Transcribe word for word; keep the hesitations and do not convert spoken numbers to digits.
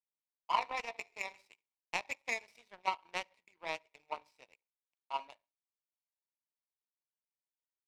I read epic fantasy. Epic fantasies are not meant to be read in one sitting. Um,